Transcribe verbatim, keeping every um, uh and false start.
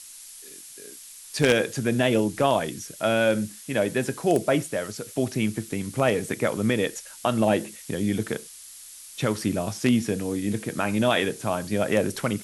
to to the nail guys. Um, you know, there's a core base there of fourteen, fifteen players that get all the minutes. Unlike, you know, you look at Chelsea last season, or you look at Man United at times, you're like, yeah, there's twenty